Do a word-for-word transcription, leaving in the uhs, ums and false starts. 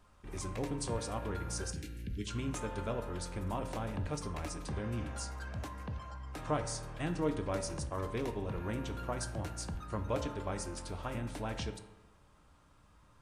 is an open source operating system, which means that developers can modify and customize it to their needs. Price. Android devices are available at a range of price points, from budget devices to high-end flagships.